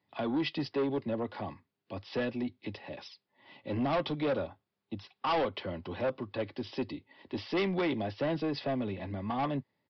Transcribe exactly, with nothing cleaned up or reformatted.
I wish this day would never come, but sadly it has. And now together, it's our turn to help protect the city, the same way my sensei's family and my mom and